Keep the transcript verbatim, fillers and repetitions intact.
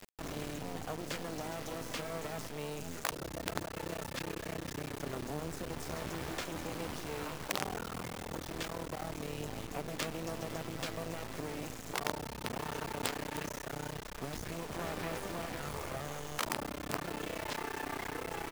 I mean, I was in the lab, what's up, that's me. From the moon to the sun, we can get it G. What you know about me? Everybody know that I be jumping at three. Oh, I'm rescue progress, what I'm from.